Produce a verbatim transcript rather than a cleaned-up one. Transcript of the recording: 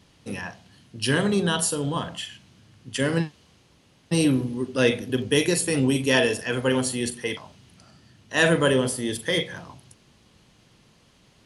at. Germany, not so much. Germany, like, the biggest thing we get is everybody wants to use PayPal. Everybody wants to use PayPal.